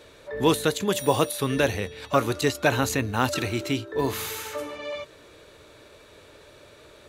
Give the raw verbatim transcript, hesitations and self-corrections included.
वो सचमुच बहुत सुंदर है और वो जिस तरह से नाच रही थी, उफ।